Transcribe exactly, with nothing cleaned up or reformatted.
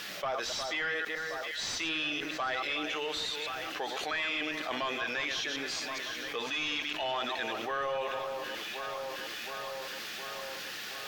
by the Spirit, seen by angels, proclaimed among the nations, believed on in the world,